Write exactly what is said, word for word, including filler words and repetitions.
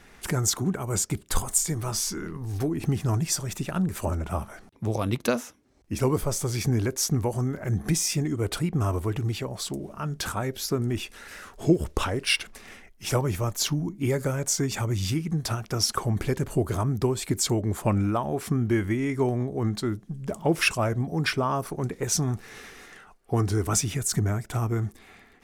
Ganz gut, aber es gibt trotzdem was, wo ich mich noch nicht so richtig angefreundet habe. Woran liegt das? Ich glaube fast, dass ich in den letzten Wochen ein bisschen übertrieben habe, weil du mich ja auch so antreibst und mich hochpeitscht. Ich glaube, ich war zu ehrgeizig, habe jeden Tag das komplette Programm durchgezogen von Laufen, Bewegung und äh, Aufschreiben und Schlaf und Essen. Und äh, was ich jetzt gemerkt habe,